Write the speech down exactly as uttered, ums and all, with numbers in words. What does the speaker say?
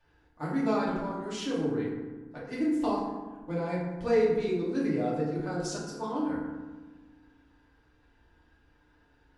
I relied upon your chivalry. I even thought, when I played being Olivia, that you had a sense of honor.